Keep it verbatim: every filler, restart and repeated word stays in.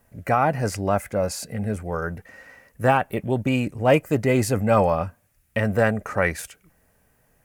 God has left us in his word that it will be like the days of Noah and then Christ.